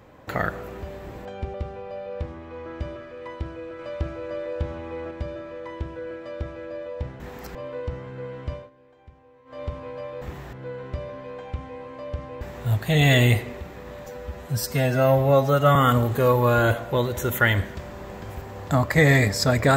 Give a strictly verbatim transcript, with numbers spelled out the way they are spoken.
car. Okay, this guy's all welded on. We'll go uh, weld it to the frame. Okay, so I got